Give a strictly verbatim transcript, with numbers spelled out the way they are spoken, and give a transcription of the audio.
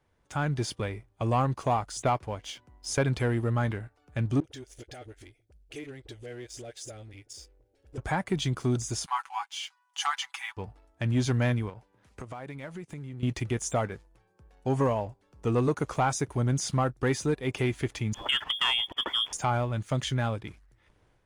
Time display, alarm clock, stopwatch, sedentary reminder, and Bluetooth photography, catering to various lifestyle needs. The package includes the smartwatch, charging cable, and user manual, providing everything you need to get started. Overall, the Leluka Classic Women's Smart Bracelet A K fifteen style and functionality